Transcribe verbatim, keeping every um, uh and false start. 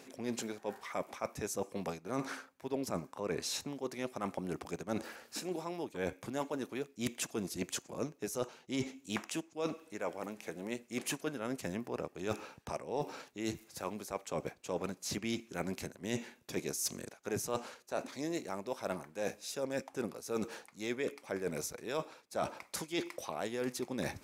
공인중개사법 파트에서 공부하게 되는 부동산, 거래, 신고 등에 관한 법률을 보게 되면 신고 항목에 분양권이고요. 입주권이죠. 입주권. 그래서 이 입주권이라고 하는 개념이 입주권이라는 개념이 뭐라고요? 바로 이 정비사업조합의 조합원의 지위라는 개념이 되겠습니다. 그래서 자 당연히 양도 가능한데 시험에 뜨는 것은 예외 관련해서요. 자 투기 과열지구 내